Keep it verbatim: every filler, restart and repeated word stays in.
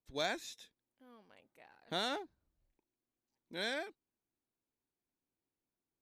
West? Oh, my gosh. Huh? Eh?